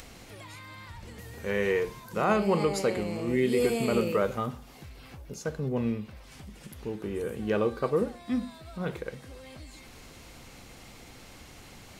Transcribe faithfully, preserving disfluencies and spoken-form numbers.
Hey, that hey. one looks like a really Yay. good melon bread, huh? The second one will be a yellow cover. Mm. Okay.